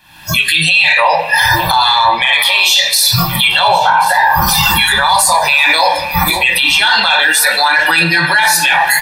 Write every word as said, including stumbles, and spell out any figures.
You can handle um, medications. You know about that. You can also handle, you get these young mothers that want to bring their breast milk.